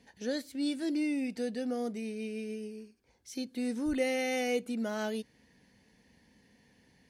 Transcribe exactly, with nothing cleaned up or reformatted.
Je suis venu te demander si tu voulais t'y marier.